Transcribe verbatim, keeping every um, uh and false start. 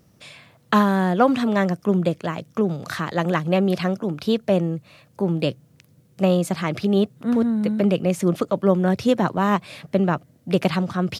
ร่วมทำงานกับกลุ่มเด็กหลายกลุ่มค่ะหลังๆเนี่ยมีทั้งกลุ่มที่เป็นกลุ่มเด็กในสถานพินิจพูดเป็นเด็กในศูนย์ฝึกอบรมเนาะที่แบบว่าเป็นแบบเด็กกระทำความผิด